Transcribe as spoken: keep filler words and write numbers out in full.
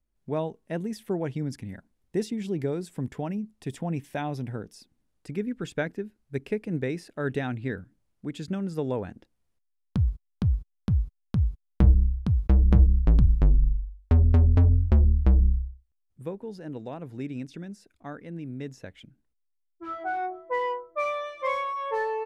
Well, at least for what humans can hear. This usually goes from twenty to twenty thousand hertz. To give you perspective, the kick and bass are down here, which is known as the low end. Vocals and a lot of leading instruments are in the midsection.